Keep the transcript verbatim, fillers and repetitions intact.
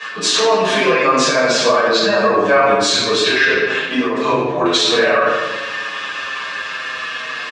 But strong feeling unsatisfied is never without its superstition, either of hope or despair.